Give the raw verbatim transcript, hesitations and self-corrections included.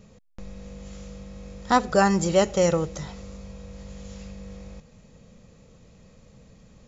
афган девятая рота.